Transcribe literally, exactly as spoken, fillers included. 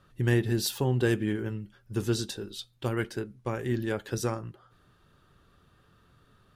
He made his film debut in "The Visitors", directed by Elia Kazan.